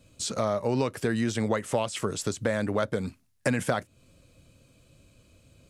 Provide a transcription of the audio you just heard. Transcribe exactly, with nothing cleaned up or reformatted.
Uh, oh, look, they're using white phosphorus, this banned weapon. And in fact,